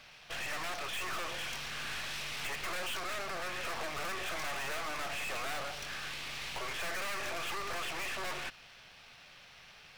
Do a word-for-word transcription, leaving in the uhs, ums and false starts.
Amados hijos, que clausurando nuestro Congreso Mariano Nacional, consagráis vosotros mismos